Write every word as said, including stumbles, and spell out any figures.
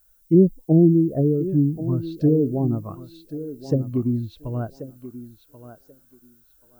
If only Ayrton was still one of us, said Gideon Spilett.